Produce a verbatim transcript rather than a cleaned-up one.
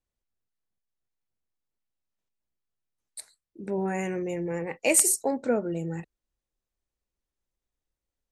Bueno, mi hermana, ese es un problema.